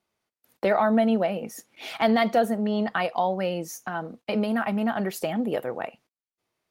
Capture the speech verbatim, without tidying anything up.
There are many ways. And that doesn't mean I always, um, it may not, I may not understand the other way.